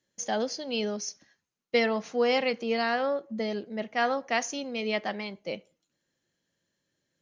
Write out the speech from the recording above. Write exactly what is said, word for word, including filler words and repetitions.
Estados Unidos, pero fue retirado del mercado casi inmediatamente.